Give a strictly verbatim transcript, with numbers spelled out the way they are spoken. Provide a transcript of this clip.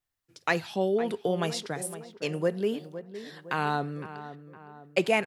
I hold all my stress inwardly. Um, again,